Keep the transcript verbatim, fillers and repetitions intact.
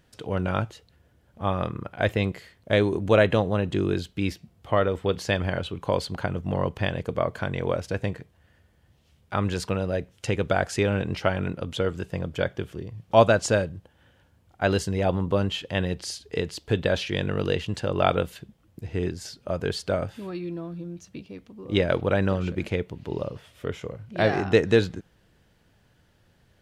or not. Um, I think I, what I don't want to do is be part of what Sam Harris would call some kind of moral panic about Kanye West. I think I'm just going to like take a backseat on it and try and observe the thing objectively. All that said, I listened to the album a bunch, and it's it's pedestrian in relation to a lot of his other stuff. What you know him to be capable of. Yeah, what I know him sure. to be capable of, for sure. Yeah. I, th- there's